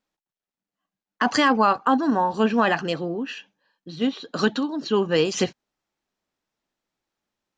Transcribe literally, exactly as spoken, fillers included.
Après avoir un moment rejoint l'Armée rouge, Zuss retourne sauver ses